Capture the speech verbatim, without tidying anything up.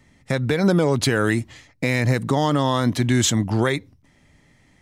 have been in the military and have gone on to do some great